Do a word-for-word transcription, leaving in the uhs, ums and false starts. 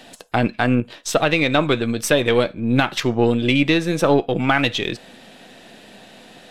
And and so I think a number of them would say they weren't natural born leaders and so, or, or managers.